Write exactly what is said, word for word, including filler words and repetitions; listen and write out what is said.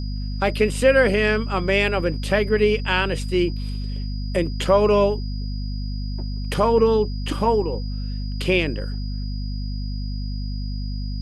I consider him a man of integrity, honesty, and total, total, total candor.